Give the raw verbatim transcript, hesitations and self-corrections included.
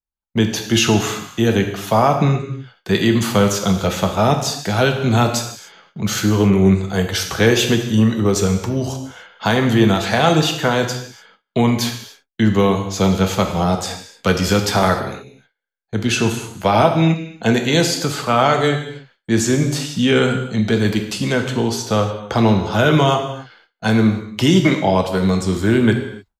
mit Bischof Erik Faden, der ebenfalls ein Referat gehalten hat, und führe nun ein Gespräch mit ihm über sein Buch Heimweh nach Herrlichkeit und über sein Referat bei dieser Tagung. Herr Bischof Faden, eine erste Frage. Wir sind hier im Benediktinerkloster Pannonhalma, einem Gegenort, wenn man so will, mit